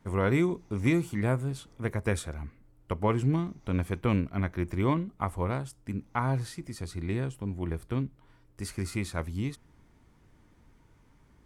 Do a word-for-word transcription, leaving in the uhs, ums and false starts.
Φεβρουαρίου δύο χιλιάδες δεκατέσσερα. Το πόρισμα των εφετών ανακριτριών αφορά στην άρση της ασυλίας των βουλευτών της Χρυσής Αυγής